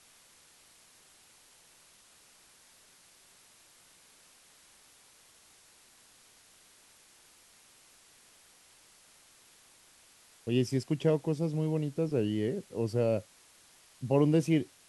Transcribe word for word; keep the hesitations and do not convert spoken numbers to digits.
Oye, sí he escuchado cosas muy bonitas de ahí, ¿eh? O sea, por un decir,